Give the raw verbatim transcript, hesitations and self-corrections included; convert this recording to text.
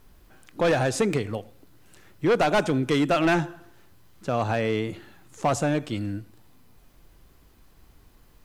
嗰日係星期六。如果大家仲記得呢，就係、是、發生一件